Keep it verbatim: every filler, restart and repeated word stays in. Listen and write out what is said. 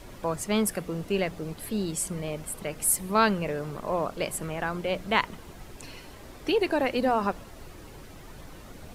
på svenska punkt tille punkt fi snedstreck svangrum och läsa mer om det där. Tidigare idag har